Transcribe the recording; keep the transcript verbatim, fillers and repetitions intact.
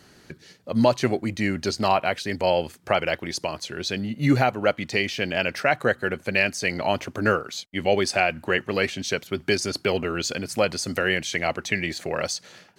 Much of what we do does not actually involve private equity sponsors. And you have a reputation and a track record of financing entrepreneurs. You've always had great relationships with business builders, and it's led to some very interesting opportunities for us.